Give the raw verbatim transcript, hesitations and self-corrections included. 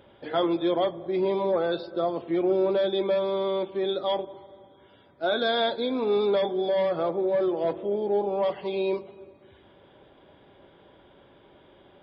بحمد ربهم ويستغفرون لمن في الأرض ألا إن الله هو الغفور الرحيم